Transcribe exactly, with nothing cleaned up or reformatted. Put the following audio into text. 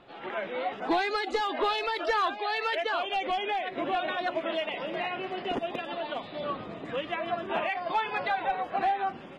कोई मत जाओ, कोई मत जाओ, कोई मत जाओ, कोई नहीं, कोई नहीं, रुको आगे आगे पकड़ लेने, कोई आगे मत जाओ, कोई आगे मत जाओ, कोई आगे मत जाओ, अरे कोई मत जाओ,